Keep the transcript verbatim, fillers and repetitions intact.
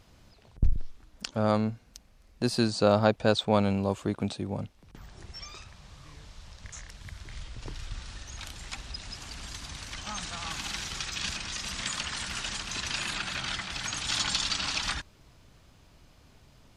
Um, this is uh, high pass one and low frequency one.